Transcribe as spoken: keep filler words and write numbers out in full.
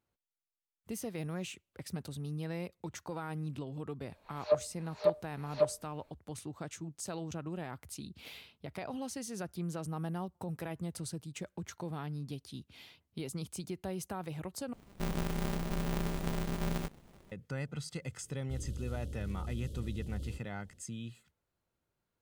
Ty se věnuješ, jak jsme to zmínili, očkování dlouhodobě a už si na to téma dostal od posluchačů celou řadu reakcí. Jaké ohlasy si zatím zaznamenal konkrétně, co se týče očkování dětí? Je z nich cítit ta jistá vyhrocenost? To je prostě extrémně citlivé téma a je to vidět na těch reakcích.